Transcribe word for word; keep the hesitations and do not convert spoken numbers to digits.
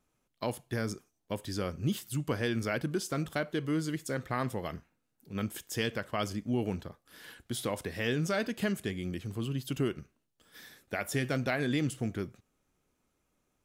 auf, der, auf dieser nicht super hellen Seite bist, dann treibt der Bösewicht seinen Plan voran. Und dann zählt da quasi die Uhr runter. Bist du auf der hellen Seite, kämpft er gegen dich und versucht dich zu töten. Da zählt dann deine Lebenspunkte